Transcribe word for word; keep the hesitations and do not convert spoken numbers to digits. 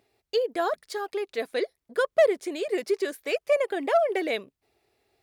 ఈ dark chocolate truffle గొప్ప రుచిని రుచి చూస్తే తినకుండా ఉండలేం.